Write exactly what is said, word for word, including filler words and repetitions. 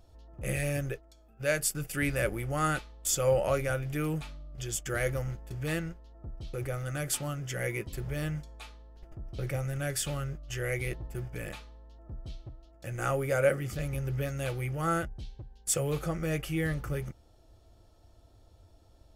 And that's the three that we want. So all you got to do, just drag them to bin, click on the next one, drag it to bin, click on the next one, drag it to bin. And now we got everything in the bin that we want. So we'll come back here and click